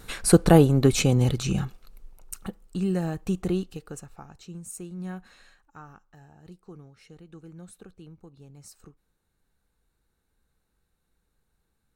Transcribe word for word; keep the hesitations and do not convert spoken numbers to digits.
sottraendoci energia. Il T tre che cosa fa? Ci insegna a uh, riconoscere dove il nostro tempo viene sfruttato.